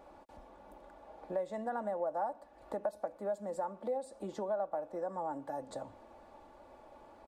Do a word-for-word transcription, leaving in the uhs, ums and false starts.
La gent de la meva edat té perspectives més àmplies i juga la partida amb avantatge.